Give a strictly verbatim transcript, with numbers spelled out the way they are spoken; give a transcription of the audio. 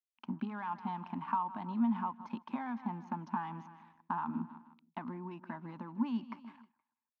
can be around him, can help, and even help take care of him sometimes um, every week or every other week.